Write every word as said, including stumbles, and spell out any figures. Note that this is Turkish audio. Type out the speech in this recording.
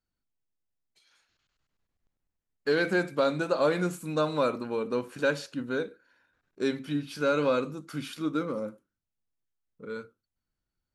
Evet, evet, bende de aynısından vardı bu arada. O flash gibi M P üçler vardı. Tuşlu değil mi? Evet.